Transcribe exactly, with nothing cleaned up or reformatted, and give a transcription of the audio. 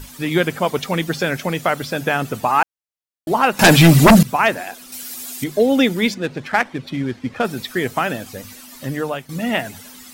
that you had to come up with twenty percent or twenty-five percent down to buy, a lot of times you wouldn't buy that. The only reason that's attractive to you is because it's creative financing. And you're like, man,